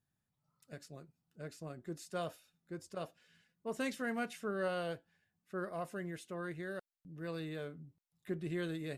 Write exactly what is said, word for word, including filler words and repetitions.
Excellent. Excellent. Good stuff. Good stuff. Well, thanks very much for, uh, for offering your story here. Really uh, good to hear that you